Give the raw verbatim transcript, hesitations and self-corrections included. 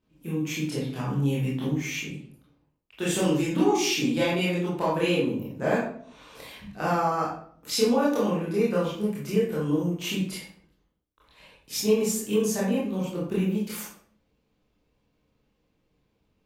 и учитель там не ведущий. То есть он ведущий, я имею в виду по времени, да? А, всему этому людей должны где-то научить. С ними, им самим нужно привить